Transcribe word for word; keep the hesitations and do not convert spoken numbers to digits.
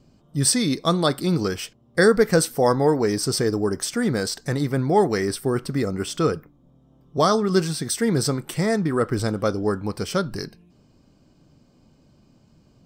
You see, unlike English, Arabic has far more ways to say the word extremist, and even more ways for it to be understood. While religious extremism can be represented by the word mutashaddid,